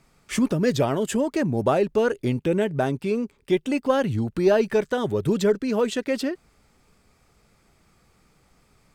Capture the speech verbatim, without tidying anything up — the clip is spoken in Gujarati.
શું તમે જાણો છો કે મોબાઈલ પર ઈન્ટરનેટ બેંકિંગ કેટલીકવાર યુ.પી.આઈ કરતાં વધુ ઝડપી હોઈ શકે છે?